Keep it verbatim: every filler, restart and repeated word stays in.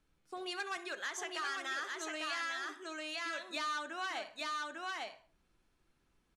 พรุ่งนี้มันวันหยุดราชการนะรู้หรือยังรู้หรือยังหยุดยาวด้วยยาวด้วย